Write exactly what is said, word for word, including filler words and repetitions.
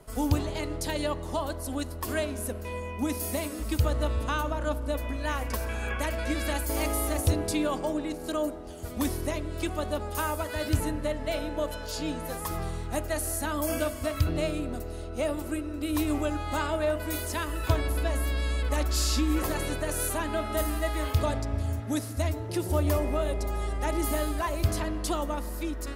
We will enter your courts with praise. We thank you for the power of the blood that gives us access into your holy throne. We thank you for the power that is in the name of Jesus. At the sound of the name, every knee will bow, every tongue confess that Jesus is the Son of the living God. We thank you for your word that is a light unto our feet.